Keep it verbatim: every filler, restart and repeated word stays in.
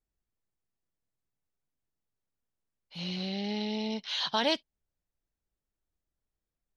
へえ、あれ、